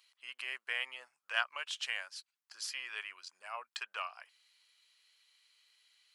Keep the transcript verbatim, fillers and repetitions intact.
He gave Banyan that much chance to see that he was now to die.